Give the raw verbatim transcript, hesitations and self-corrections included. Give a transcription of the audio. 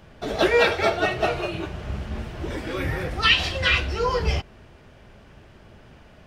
Why is she not doing it?